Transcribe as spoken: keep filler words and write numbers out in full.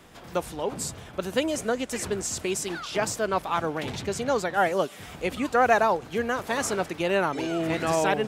the floats, but the thing is Nuggets has been spacing just enough out of range because he knows, like, all right, look, if you throw that out, you're not fast enough to get in on me. Ooh, and no. decided